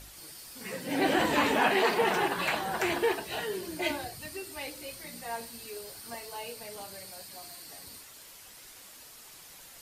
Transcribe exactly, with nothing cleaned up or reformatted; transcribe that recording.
This is my sacred vow to you, my light, my lover, and most woman.